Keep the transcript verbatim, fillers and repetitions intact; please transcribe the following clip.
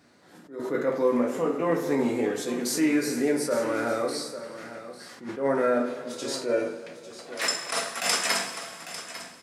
Real quick, upload my front door thingy here. So you can see this is the inside of my house. The doorknob is just a